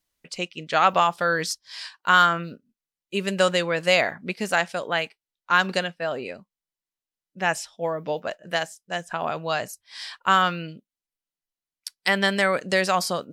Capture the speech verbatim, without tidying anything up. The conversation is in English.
taking job offers, um, even though they were there, because I felt like I'm going to fail you. That's horrible, but that's, that's how I was. Um, and then there, there's also